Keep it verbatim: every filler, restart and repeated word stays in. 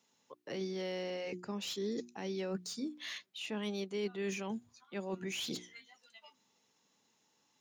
Et Kanchi Aoki sur une idée de Jun Urobuchi.